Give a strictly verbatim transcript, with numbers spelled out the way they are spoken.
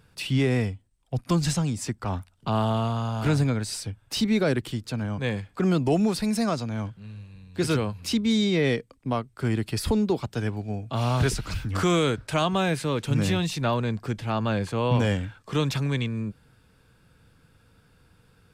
뒤에 어떤 세상이 있을까 아. 그런 생각을 했었어요. 티비가 이렇게 있잖아요. 네. 그러면 너무 생생하잖아요. 음, 그래서 그쵸. 티비에 막 그 이렇게 손도 갖다 대보고 아, 그랬었거든요. 그 드라마에서 전지현 네. 씨 나오는 그 드라마에서 네. 그런 장면인